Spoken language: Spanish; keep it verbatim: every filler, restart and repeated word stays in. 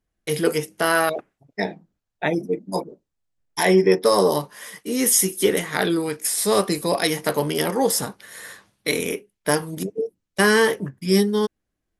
Es lo que está acá. Hay de todo. Hay de todo. Y si quieres algo exótico, hay esta comida rusa. Eh, también está lleno.